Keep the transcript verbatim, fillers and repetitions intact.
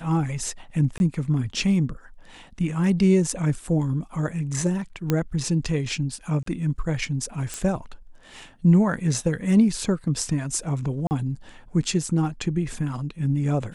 eyes and think of my chamber. The ideas I form are exact representations of the impressions I felt, nor is there any circumstance of the one which is not to be found in the other.